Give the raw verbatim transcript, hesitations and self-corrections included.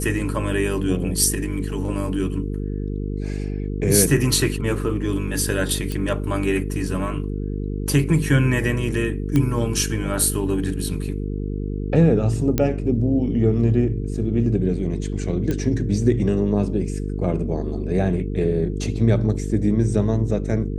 İstediğin kamerayı alıyordun, istediğin mikrofonu alıyordun. Evet. İstediğin çekimi yapabiliyordun, mesela çekim yapman gerektiği zaman. Teknik yön nedeniyle ünlü olmuş bir üniversite olabilir bizimki. Evet, aslında belki de bu yönleri sebebiyle de biraz öne çıkmış olabilir. Çünkü bizde inanılmaz bir eksiklik vardı bu anlamda. Yani e, çekim yapmak istediğimiz zaman zaten